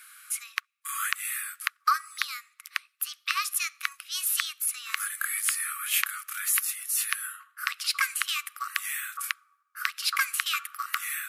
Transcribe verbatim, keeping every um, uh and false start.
Он мент. Тебя ждет инквизиция. Маленькая девочка, простите. Хочешь конфетку? Нет. Хочешь конфетку? Нет.